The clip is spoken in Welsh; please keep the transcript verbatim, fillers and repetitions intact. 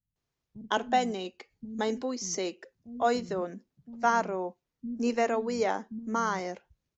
Arbennig, mae'n bwysig, oeddwn, farw, nifer o wyau, maer.